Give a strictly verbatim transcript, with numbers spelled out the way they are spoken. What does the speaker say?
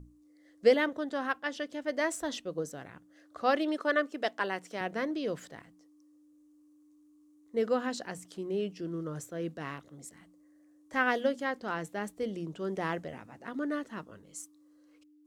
ولم کن تا حقش را کف دستش بگذارم. کاری میکنم که به غلط کردن بیفتد. نگاهش از کینه جنون آسایی برق میزد. تقلا کرد تا از دست لینتون در برود اما نتوانست.